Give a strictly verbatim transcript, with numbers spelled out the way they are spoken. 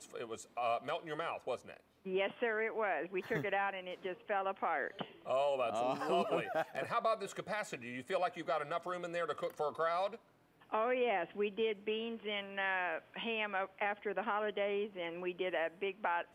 it was uh, melt in your mouth, wasn't it? Yes, sir, it was. We took it out and it just fell apart. Oh, that's oh. lovely. And how about this capacity? Do you feel like you've got enough room in there to cook for a crowd? Oh, yes. We did beans and uh, ham after the holidays, and we did a big bite